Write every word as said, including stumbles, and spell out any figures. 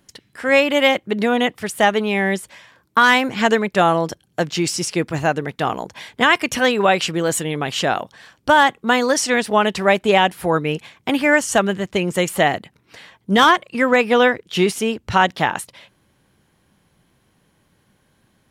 created it, been doing it for seven years. I'm Heather McDonald of Juicy Scoop with Heather McDonald. Now, I could tell you why you should be listening to my show, but my listeners wanted to write the ad for me, and here are some of the things they said. Not your regular juicy podcast.